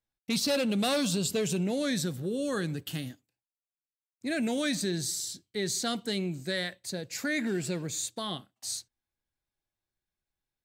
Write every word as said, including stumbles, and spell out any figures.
He said unto Moses, there's a noise of war in the camp. You know, noise is, is something that uh, triggers a response.